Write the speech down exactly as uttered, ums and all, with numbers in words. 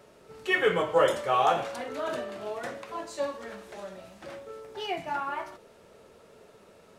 Give him a break, God. I love him, Lord. Watch over him for me. Dear God.